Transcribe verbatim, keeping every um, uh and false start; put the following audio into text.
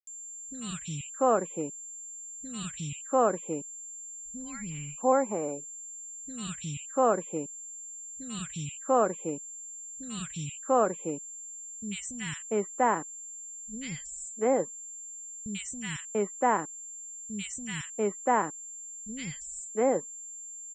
Jorge. Jorge. Jorge. Jorge. Jorge. Jorge. Está. This. This. Está. Está. Está. This. This.